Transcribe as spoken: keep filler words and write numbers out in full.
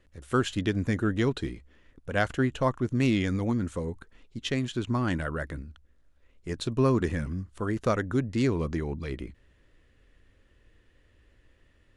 At first he didn't think her guilty, but after he talked with me and the womenfolk, he changed his mind, I reckon. It's a blow to him, for he thought a good deal of the old lady.